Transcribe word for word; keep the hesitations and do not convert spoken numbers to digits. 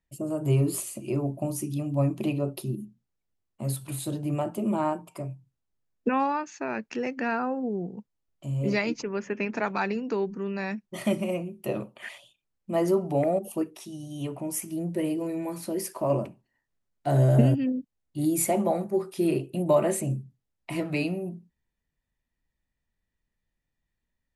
Graças a Deus, eu consegui um bom emprego aqui. Eu sou professora de matemática. Nossa, que legal! É, Gente, você tem trabalho em dobro, né? então, mas o bom foi que eu consegui emprego em uma só escola. Uhum. E isso é bom porque, embora assim, é bem